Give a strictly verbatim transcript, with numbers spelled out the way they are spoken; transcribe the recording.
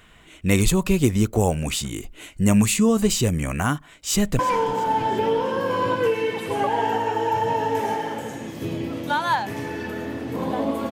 Negicoke githie kwao mucii, nyamu ciothe ciamiona ciate